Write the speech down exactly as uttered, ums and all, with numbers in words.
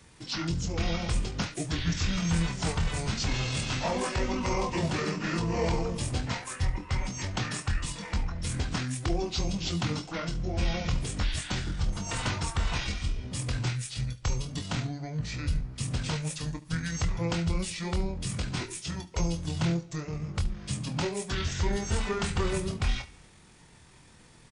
我重生的怪我，基本的不容气，像我长的鼻子好难修。But you are the more than the love is over, baby.